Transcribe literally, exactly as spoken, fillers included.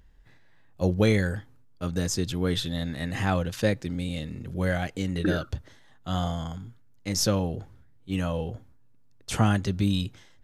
aware of that situation and, and how it affected me and where I ended yeah. up. Um, and so, you know, trying to be